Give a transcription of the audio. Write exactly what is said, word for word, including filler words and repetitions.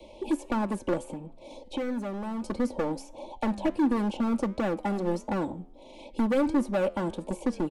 his father's blessing, Chiunzo mounted his horse, and tucking the enchanted dog under his arm, he went his way out of the city.